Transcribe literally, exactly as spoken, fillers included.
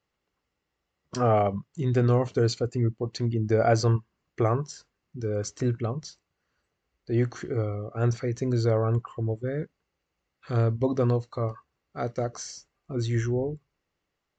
Um, in the north, there is fatigue reporting in the Azon plant, the steel plant. The Uk uh, and fighting Zaran Kromove. Uh, Bogdanovka attacks as usual.